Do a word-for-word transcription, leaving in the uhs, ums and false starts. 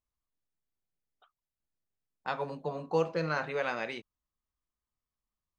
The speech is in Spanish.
Ah, como un, como un corte en la, arriba de la nariz.